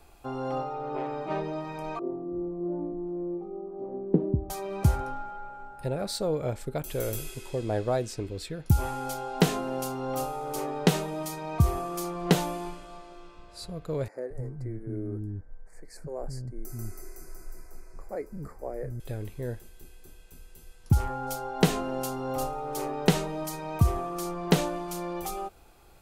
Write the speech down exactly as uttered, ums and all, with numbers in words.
And I also uh, forgot to record my ride cymbals here. So I'll go ahead and do fixed velocity quite quiet down here.